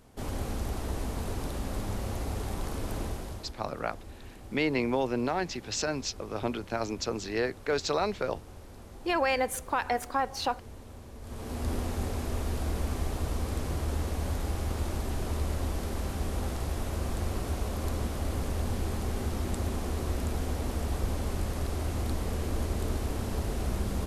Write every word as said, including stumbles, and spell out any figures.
pallet wrap, meaning more than ninety percent of the one hundred thousand tons a year goes to landfill. Yeah, Wayne, it's quite, it's quite shocking.